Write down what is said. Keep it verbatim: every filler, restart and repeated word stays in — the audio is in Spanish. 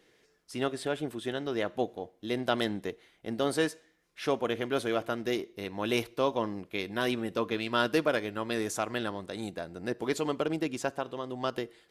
sino que se vaya infusionando de a poco, lentamente. Entonces, yo, por ejemplo, soy bastante eh, molesto con que nadie me toque mi mate para que no me desarmen la montañita, ¿entendés? Porque eso me permite quizás estar tomando un mate